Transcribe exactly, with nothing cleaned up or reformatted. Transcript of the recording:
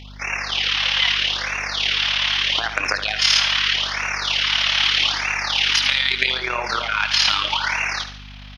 Weapons, I guess. It's very, very old garage, so